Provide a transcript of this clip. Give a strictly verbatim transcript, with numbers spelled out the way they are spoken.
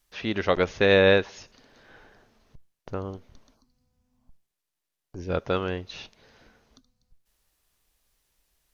Filho joga C S. Então, exatamente.